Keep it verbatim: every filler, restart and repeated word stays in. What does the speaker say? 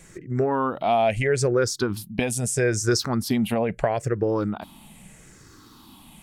more, uh, here's a list of businesses. This one seems really profitable. And